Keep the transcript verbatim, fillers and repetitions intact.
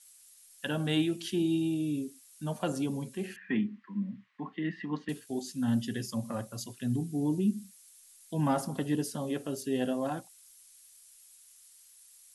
era meio que não fazia muito efeito, né? Porque se você fosse na direção falar que tá sofrendo bullying, o máximo que a direção ia fazer era lá